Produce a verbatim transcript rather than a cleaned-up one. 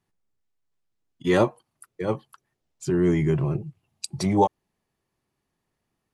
Yep, yep. It's a really good one. Do you